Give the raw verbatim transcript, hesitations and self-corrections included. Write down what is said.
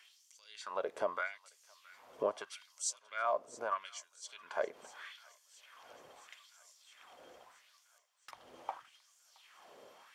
place and let it come back. Once it's settled out, then I'll make sure it's good and tight.